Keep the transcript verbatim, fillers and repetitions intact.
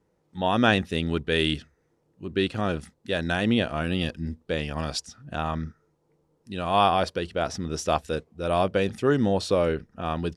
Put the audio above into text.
my main thing would be would be kind of yeah naming it, owning it, and being honest. Um, you know, I, I speak about some of the stuff that that I've been through more so um, with